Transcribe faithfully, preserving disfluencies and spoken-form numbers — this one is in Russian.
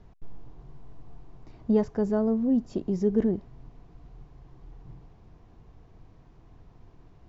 Я сказала выйти из игры